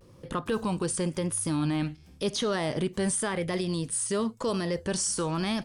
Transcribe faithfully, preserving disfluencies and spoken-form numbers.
proprio con questa intenzione, e cioè ripensare dall'inizio come le persone